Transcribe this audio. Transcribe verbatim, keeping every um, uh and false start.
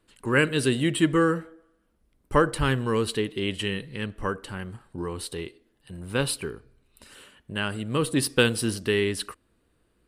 Graham is a YouTuber, part-time real estate agent, and part-time real estate investor. Now, he mostly spends his days